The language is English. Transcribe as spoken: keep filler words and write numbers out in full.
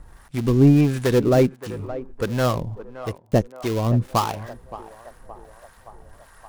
You believe that it lights you, but no, it sets you on fire.